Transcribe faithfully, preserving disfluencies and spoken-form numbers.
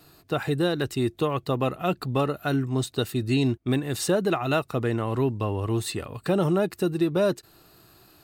المتحدة التي تعتبر أكبر المستفيدين من إفساد العلاقة بين أوروبا وروسيا، وكان هناك تدريبات